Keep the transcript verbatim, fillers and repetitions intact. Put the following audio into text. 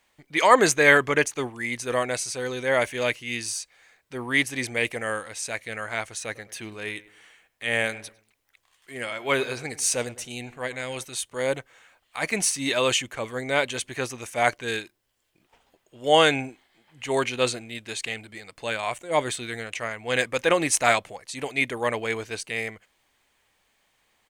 The arm is there, but it's the reads that aren't necessarily there. I feel like he's the reads that he's making are a second or half a second too late, and you know, what, I think it's seventeen right now is the spread. I can see L S U covering that just because of the fact that one, Georgia doesn't need this game to be in the playoff. They, obviously, they're going to try and win it, but they don't need style points. You don't need to run away with this game.